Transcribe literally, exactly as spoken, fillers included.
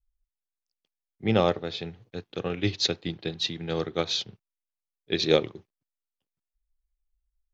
Mina arvasin, et tal on lihtsalt intensiivne orgasm - esialgu.